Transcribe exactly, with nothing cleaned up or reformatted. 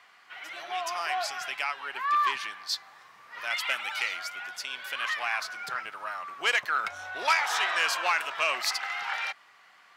It's the only time since they got rid of divisions where that's been the case, that the team finished last and turned it around. Whitaker lashing this wide of the post.